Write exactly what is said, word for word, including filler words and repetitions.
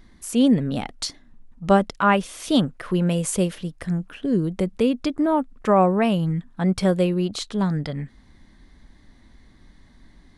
seen them yet, but I think we may safely conclude that they did not draw rein until they reached London.